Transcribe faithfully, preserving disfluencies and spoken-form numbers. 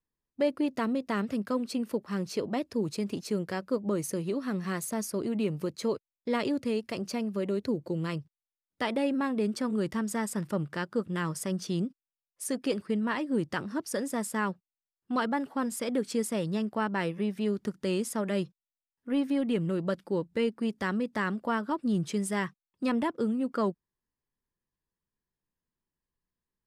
bê quy tám mươi tám thành công chinh phục hàng triệu bet thủ trên thị trường cá cược bởi sở hữu hàng hà sa số ưu điểm vượt trội, là ưu thế cạnh tranh với đối thủ cùng ngành. Tại đây mang đến cho người tham gia sản phẩm cá cược nào xanh chín. Sự kiện khuyến mãi gửi tặng hấp dẫn ra sao? Mọi băn khoăn sẽ được chia sẻ nhanh qua bài review thực tế sau đây. Review điểm nổi bật của bê quy tám mươi tám qua góc nhìn chuyên gia, nhằm đáp ứng nhu cầu